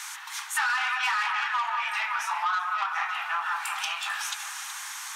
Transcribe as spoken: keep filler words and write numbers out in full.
So I, yeah, I knew the whole we did was a long book. I didn't know how many pages.